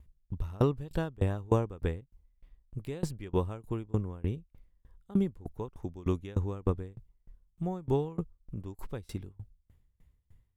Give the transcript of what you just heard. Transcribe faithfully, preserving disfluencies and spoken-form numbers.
Valve এটা বেয়া হোৱাৰ বাবে গেছ ব্যৱহাৰ কৰিব নোৱাৰি আমি ভোকত শুবলগীয়া হোৱাৰ বাবে মই বৰ দুখ পাইছিলোঁ।